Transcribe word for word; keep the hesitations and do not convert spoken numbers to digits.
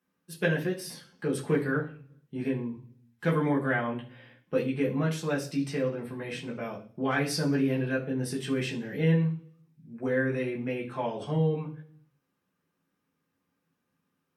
This benefits goes quicker. You can cover more ground, but you get much less detailed information about why somebody ended up in the situation they're in, where they may call home.